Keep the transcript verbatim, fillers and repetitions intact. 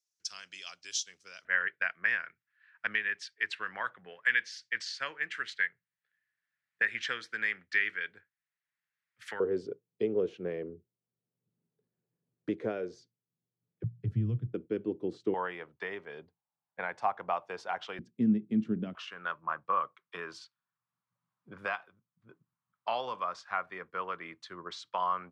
time be auditioning for that very that man. I mean, it's it's remarkable, and it's it's so interesting that he chose the name David for his English name, because if you look at the biblical story of David, and I talk about this, actually it's in the introduction of my book, is that all of us have the ability to respond